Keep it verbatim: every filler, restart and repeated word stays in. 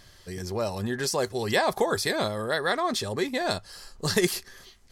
as well. And you're just like, well, yeah, of course. Yeah. Right, right on, Shelby. Yeah. Like,